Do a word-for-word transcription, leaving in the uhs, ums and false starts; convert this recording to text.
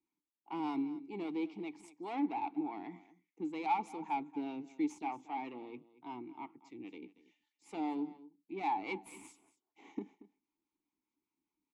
um, you know, they can explore that more because they also have the Freestyle Friday um, opportunity. So yeah, it's